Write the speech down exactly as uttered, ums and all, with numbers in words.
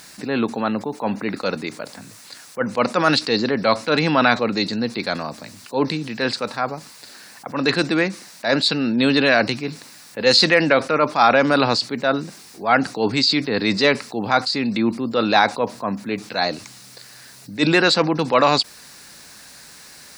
थिले लोक मानको कंप्लीट कर दे पारथांते बट वर्तमान स्टेज रे डॉक्टर ही मना कर दैछन्ते टीका नवा पई कोठी डिटेल्स कथा बा आपण देखुथिबे टाइम्स न्यूज रे article resident doctor of RML hospital want Covishield reject Covaxin due to the lack of complete trial Delhi रे सबुठु बड़